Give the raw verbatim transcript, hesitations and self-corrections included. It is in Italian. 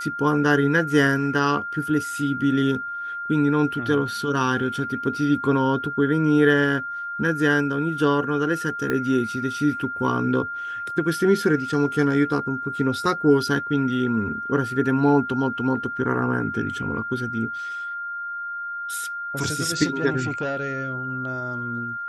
si può andare in azienda più flessibili, quindi non tutti allo Mhm. stesso orario, cioè tipo ti dicono tu puoi venire in azienda ogni giorno dalle sette alle dieci, decidi tu quando. Tutte queste misure diciamo che hanno aiutato un pochino sta cosa e quindi mh, ora si vede molto molto molto più raramente, diciamo, la cosa di s- Ma se farsi dovessi spingere. pianificare un, um,